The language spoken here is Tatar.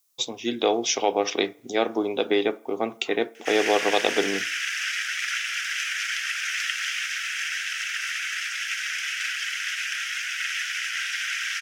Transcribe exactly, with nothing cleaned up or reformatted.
Соң җил-давыл чыга башлый, яр буенда бәйләп куйган кәрәп кая барырга да белми.